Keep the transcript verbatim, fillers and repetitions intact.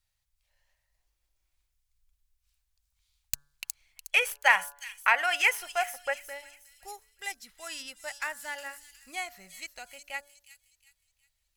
Easter alo Yesu ƒe fukpekpe ku kple dziƒoyiyi ƒe azã la nye vevitɔ kekeake.